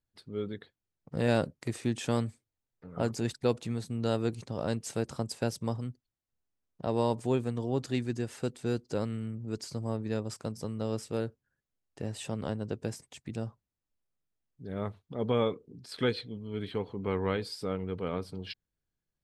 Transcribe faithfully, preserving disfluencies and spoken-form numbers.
würdig. Ja, gefühlt schon. Ja. Also ich glaube, die müssen da wirklich noch ein, zwei Transfers machen. Aber obwohl, wenn Rodri wieder fit wird, dann wird es nochmal wieder was ganz anderes, weil der ist schon einer der besten Spieler. Ja, aber das gleiche würde ich auch über Rice sagen, der bei Arsenal